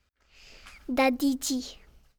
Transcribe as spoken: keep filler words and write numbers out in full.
Da Digi.